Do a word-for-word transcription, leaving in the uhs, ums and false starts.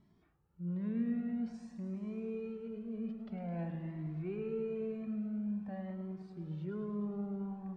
Nu smeker vintens jord